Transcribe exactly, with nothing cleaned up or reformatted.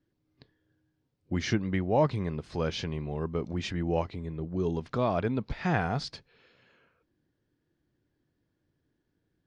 We shouldn't be walking in the flesh anymore, but we should be walking in the will of God. In the past,